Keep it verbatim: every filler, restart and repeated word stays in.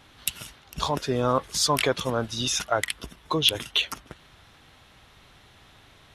trente et un, cent quatre-vingt-dix à Caujac